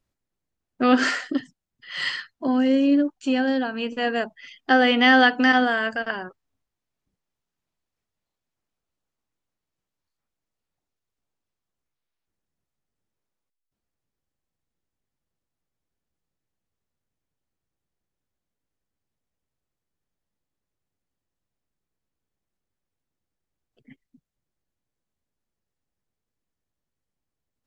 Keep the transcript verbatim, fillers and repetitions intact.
โอ้โอ้ยลูกเจี๊ยบเลยเหรอมีแต่แบบอะไรน่ารักน่ารักอ่ะ